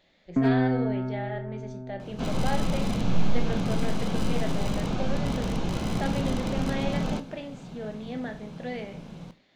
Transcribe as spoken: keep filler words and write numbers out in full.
pesado, ella necesita tiempo aparte, de pronto no esté considerando otras cosas, entonces también ese tema de la comprensión y demás dentro de,